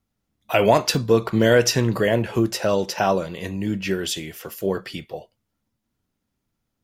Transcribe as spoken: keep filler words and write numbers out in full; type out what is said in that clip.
I want to book Meriton Grand Hotel Tallinn in New Jersey for four people.